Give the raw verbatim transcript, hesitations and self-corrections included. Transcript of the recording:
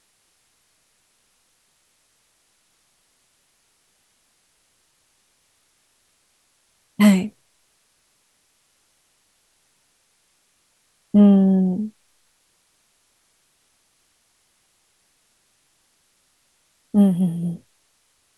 はい。うん。うん。うん。